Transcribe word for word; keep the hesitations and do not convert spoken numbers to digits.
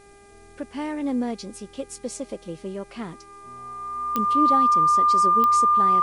Prepare an emergency kit specifically for your cat. Include items such as a week's supply of